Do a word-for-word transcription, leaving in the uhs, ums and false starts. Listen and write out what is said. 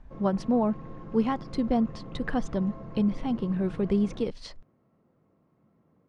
Once more, we had to bend to custom in thanking her for these gifts.